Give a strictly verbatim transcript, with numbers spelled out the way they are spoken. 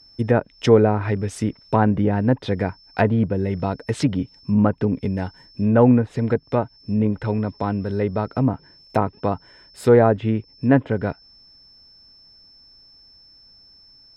ꯗ ꯆꯣꯂꯥ ꯍꯥꯏꯕꯁꯤ ꯄꯥꯟꯗ꯭ꯌꯥ ꯅꯠꯇ꯭ꯔꯒ ꯑꯔꯤꯕ ꯂꯩꯕꯥꯛ ꯑꯁꯤꯒꯤ ꯃꯇꯨꯡ ꯏꯟꯅ ꯅꯧꯅ ꯁꯦꯝꯒꯠꯄ ꯅꯤꯡꯊꯧꯅ ꯄꯥꯟꯕ ꯂꯩꯕꯥꯛ ꯑꯃ ꯇꯥꯛꯄ ꯁꯣꯌꯥꯓꯤ ꯅꯠꯇ꯭ꯔꯒ